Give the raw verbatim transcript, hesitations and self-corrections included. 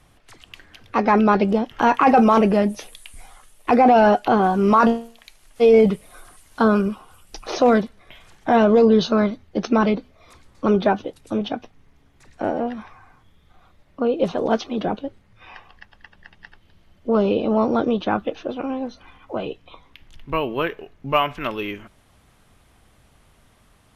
I got modded gun. Uh, I got modded guns. I got a, a modded um sword, uh, roller sword. It's modded. Let me drop it. Let me drop it. Uh, wait, if it lets me drop it. Wait, it won't let me drop it for some reason. Wait. Bro, what? Bro, I'm finna leave.